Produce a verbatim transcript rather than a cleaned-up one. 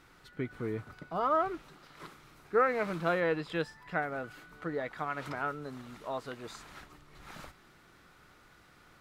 Speak for you. Um, growing up in Telluride, it's just kind of pretty iconic mountain, and also just